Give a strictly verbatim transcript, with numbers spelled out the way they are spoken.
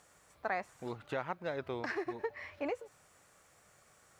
stres. Uh, jahat nggak itu? Ini